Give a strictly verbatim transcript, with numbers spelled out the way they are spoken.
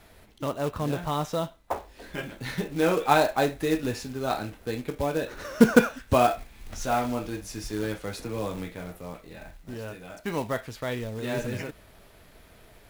Not El Conde yeah. Pasa? No, I, I did listen to that and think about it, but Sam wanted Cecilia first of all, and we kind of thought, yeah, let's yeah. do that. It's a bit more breakfast radio, really, yeah, isn't it?